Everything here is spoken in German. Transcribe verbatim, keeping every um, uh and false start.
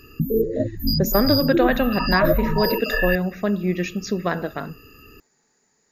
Besondere Bedeutung hat nach wie vor die Betreuung von jüdischen Zuwanderern.